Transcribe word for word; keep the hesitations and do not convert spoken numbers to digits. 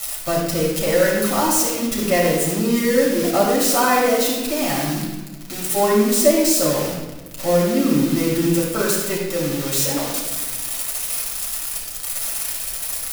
But take care in crossing to get as near the other side as you can before you say so, or you may be the first victim yourself.